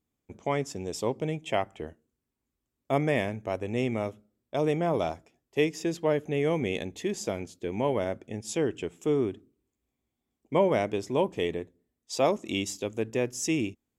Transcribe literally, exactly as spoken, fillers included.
points in this opening chapter. A man by the name of Elimelech takes his wife Naomi and two sons to Moab in search of food. Moab is located southeast of the Dead Sea